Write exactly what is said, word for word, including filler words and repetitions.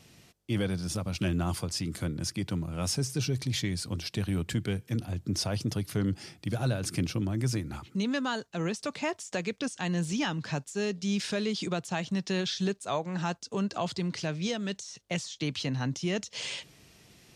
Ihr werdet es aber schnell nachvollziehen können. Es geht um rassistische Klischees und Stereotype in alten Zeichentrickfilmen, die wir alle als Kind schon mal gesehen haben. Nehmen wir mal Aristocats. Da gibt es eine Siamkatze, die völlig überzeichnete Schlitzaugen hat und auf dem Klavier mit Essstäbchen hantiert.